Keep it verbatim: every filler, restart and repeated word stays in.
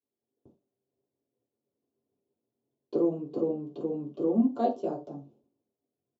Трум-трум-трум-трум котята.